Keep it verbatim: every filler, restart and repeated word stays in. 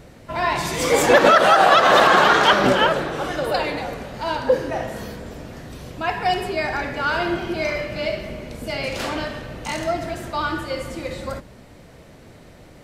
All right. Sorry, no. Um, my friends here are dying to hear Vic say one of Edward's responses to a short